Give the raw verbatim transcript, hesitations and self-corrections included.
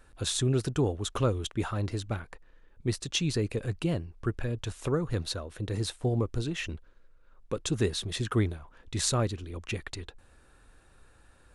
As soon as the door was closed behind his back, Mister Cheesacre again prepared to throw himself into his former position, but to this Missus Greenow decidedly objected.